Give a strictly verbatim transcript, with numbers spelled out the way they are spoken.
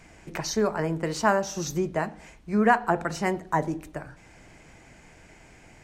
A la interessada susdita lliura el present edicte.